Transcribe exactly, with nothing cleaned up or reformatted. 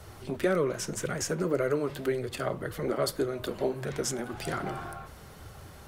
piano lessons, and I said, no, but I don't want to bring a child back from the hospital into home that doesn't have a piano.